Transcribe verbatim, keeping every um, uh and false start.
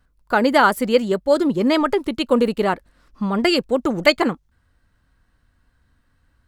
கணித ஆசிரியர் எப்போதும் என்னை மட்டும் திட்டிக் கொண்டிருக்கிறார். மண்டையைப் போட்டு உடைக்கணும்.